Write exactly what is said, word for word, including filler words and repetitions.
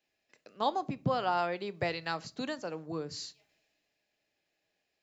Normal people are already bad enough. Students are the worst.